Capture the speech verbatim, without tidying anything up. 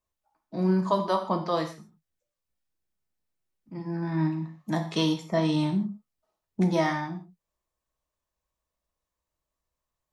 Un hot dog con todo eso. Mm, ok, está bien. Ya.